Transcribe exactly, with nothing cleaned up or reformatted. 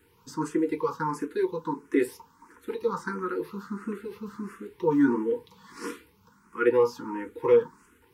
そうしてみてくださいませということです。それではさよなら、ふふふふふふふというのも、あれなんですよね、これ。